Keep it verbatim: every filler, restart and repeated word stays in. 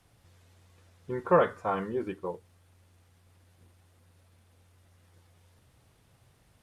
Incorrect Time musical.